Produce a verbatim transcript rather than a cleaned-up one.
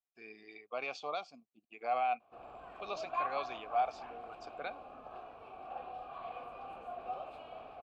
de varias horas en que llegaban, pues, los encargados de llevárselo, etcétera.